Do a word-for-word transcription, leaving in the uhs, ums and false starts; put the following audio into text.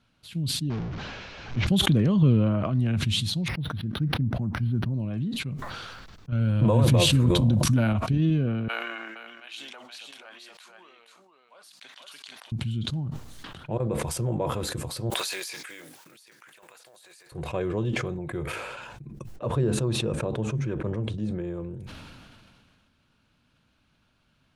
aussi. Euh, et je pense que d'ailleurs, euh, en y réfléchissant, je pense que c'est le truc qui me prend le plus de temps dans la vie, tu vois. Euh, bon, réfléchir bah, autour de Poudlard R P, euh, imaginer là où c'est aller et tout, euh, ouais, c'est peut-être le truc qui me prend le plus de temps. Ouais, ouais bah forcément, bah, parce que forcément, toi, c'est, c'est plus, c'est plus qu'un passe-temps, c'est, c'est ton travail aujourd'hui, tu vois. Donc, euh, après, il y a ça aussi à faire attention, tu vois, il y a plein de gens qui disent, mais. Euh,